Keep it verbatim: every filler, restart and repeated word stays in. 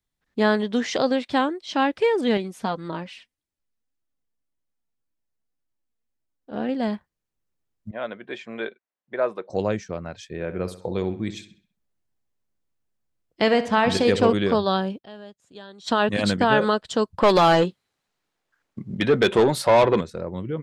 Yani duş alırken şarkı yazıyor insanlar. Öyle. Yani bir de şimdi biraz da kolay şu an her şey ya. Biraz kolay olduğu için Evet, her millet şey çok yapabiliyor. kolay. Evet, yani şarkı Yani bir de çıkarmak çok kolay. bir de Beethoven sağırdı mesela, bunu biliyor musun?